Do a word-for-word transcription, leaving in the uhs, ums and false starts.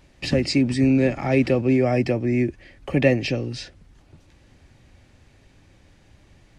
Sites using the I W I W credentials.